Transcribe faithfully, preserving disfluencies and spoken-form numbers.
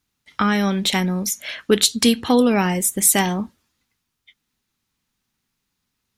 ion channels which depolarize the cell.